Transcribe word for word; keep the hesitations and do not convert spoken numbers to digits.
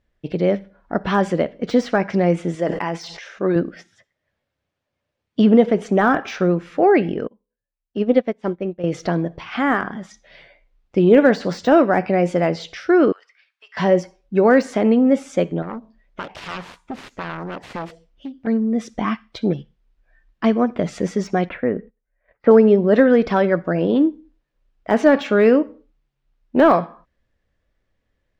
negative or positive. It just recognizes it as truth. Even if it's not true for you, even if it's something based on the past, the universe will still recognize it as truth because you're sending the signal that casts the spell that says, hey, bring this back to me. I want this. This is my truth. So when you literally tell your brain, that's not true, no.